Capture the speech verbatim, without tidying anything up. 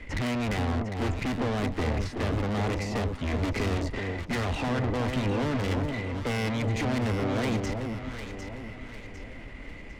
hanging out with people like this that will not accept you because you're a hard-working woman and you've joined them late.